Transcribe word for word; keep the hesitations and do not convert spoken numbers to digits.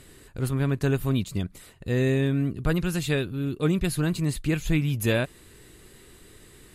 Rozmawiamy telefonicznie. Panie prezesie, Olimpia Sulęcin jest w pierwszej lidze.